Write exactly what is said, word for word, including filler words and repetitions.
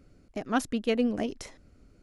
It must be getting late.